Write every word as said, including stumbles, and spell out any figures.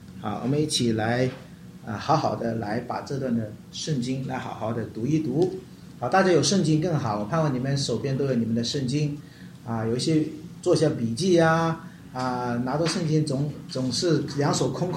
好，我们一起来啊，好好的来把这段的圣经来好好的读一读。好，大家有圣经更好，我盼望你们手边都有你们的圣经啊，有一些做一下笔记啊，啊，拿到圣经总总是两手空空。